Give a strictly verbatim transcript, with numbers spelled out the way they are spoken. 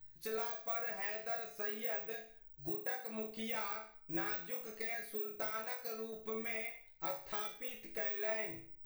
चला पर हैदर सैयद गुटक मुखिया नाजुक के सुल्तानक रूप में स्थापित कैलनि।